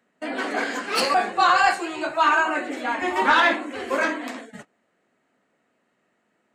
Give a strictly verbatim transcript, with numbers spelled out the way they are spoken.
पहाड़ा सुनिएगा, पहाड़ा ना